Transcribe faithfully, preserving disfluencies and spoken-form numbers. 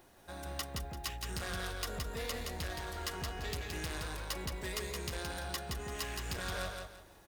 Nakupenda, nakupenda, nakupenda.